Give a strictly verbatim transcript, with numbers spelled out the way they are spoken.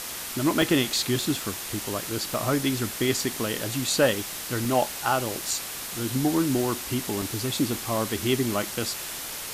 And I'm not making any excuses for people like this, but how these are basically, as you say, they're not adults. There's more and more people in positions of power behaving like this.